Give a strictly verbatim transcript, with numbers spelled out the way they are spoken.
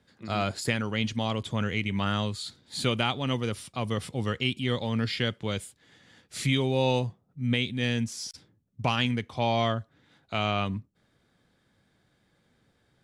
mm-hmm. uh, standard range model, two hundred eighty miles. So that one over the over over eight year ownership with fuel, maintenance, buying the car, um,